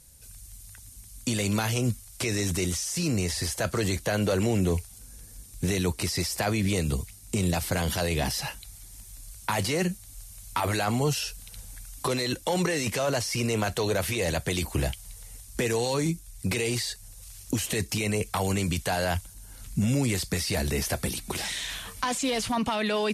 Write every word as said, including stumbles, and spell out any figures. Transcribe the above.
y la imagen que desde el cine se está proyectando al mundo de lo que se está viviendo en la Franja de Gaza. Ayer hablamos con el hombre dedicado a la cinematografía de la película, pero hoy, Grace, usted tiene a una invitada muy especial de esta película. Así es, Juan Pablo. Hoy